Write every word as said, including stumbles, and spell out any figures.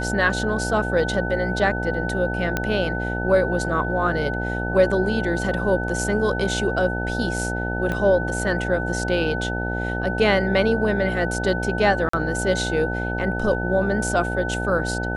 national suffrage had been injected into a campaign where it was not wanted, where the leaders had hoped the single issue of peace would hold the center of the stage. Again, many women had stood together on this issue and put woman suffrage first.